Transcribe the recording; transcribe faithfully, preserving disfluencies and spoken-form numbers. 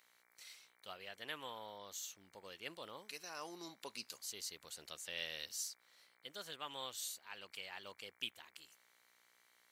Todavía tenemos un poco de tiempo, ¿no? Queda aún un poquito. Sí, sí, pues entonces... Entonces vamos a lo que, a lo que pita aquí.